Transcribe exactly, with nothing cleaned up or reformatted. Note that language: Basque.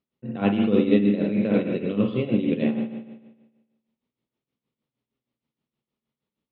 ariko diren herritarren teknologia librea.